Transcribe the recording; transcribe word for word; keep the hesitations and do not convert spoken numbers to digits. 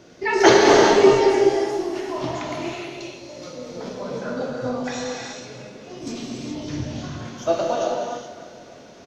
Что ты хочешь?